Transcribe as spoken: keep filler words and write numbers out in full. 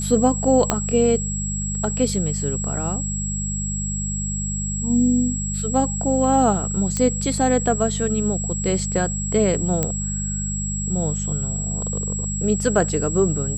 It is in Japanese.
巣箱を開け開け閉めするから。うん。巣箱はもう設置された場所にもう固定してあって、もうもうそのミツバチがブンブン